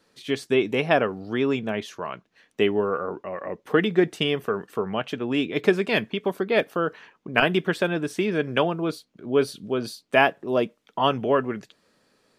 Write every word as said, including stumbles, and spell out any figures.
It's just they, they had a really nice run. They were a, a pretty good team for, for much of the league. Because again, people forget for ninety percent of the season, no one was was was that like on board with